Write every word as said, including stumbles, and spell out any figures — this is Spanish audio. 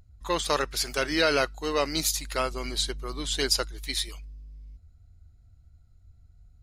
La cosa representaría la cueva mística donde se produce el sacrificio.